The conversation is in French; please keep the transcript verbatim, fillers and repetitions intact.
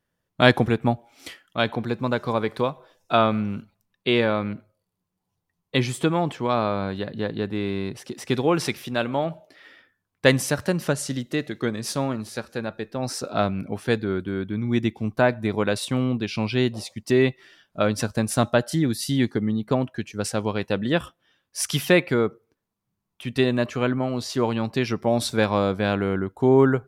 Ouais, complètement. Ouais, complètement d'accord avec toi. Hem et hem et justement, tu vois, il y a il y a il y a des ce qui est ce qui est drôle, c'est que finalement, tu as une certaine facilité te connaissant, une certaine appétence, hem, au fait de de de nouer des contacts, des relations, d'échanger, discuter, heu, une certaine sympathie aussi, heu, communicante que tu vas savoir établir. Ce qui fait que tu t'es naturellement aussi orienté, je pense, vers, heu, vers le le call,